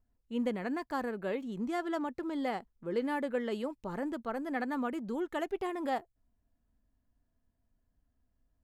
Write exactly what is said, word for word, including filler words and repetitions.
இந்த நடனக்காரர்கள் இந்தியாவில மட்டுமில்ல, வெளிநாடுகள்லயும் பறந்து பறந்து நடனமாடி தூள் கிளப்பிட்டானுங்க.